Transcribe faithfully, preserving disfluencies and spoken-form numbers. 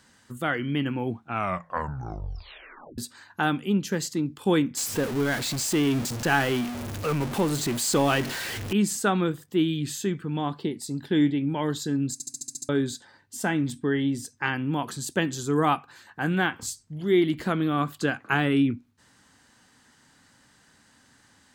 very minimal. Uh, Um, interesting points that we're actually seeing today on the positive side is some of the supermarkets, including Morrison's, Sainsbury's and Marks and Spencer's are up, and that's really coming after a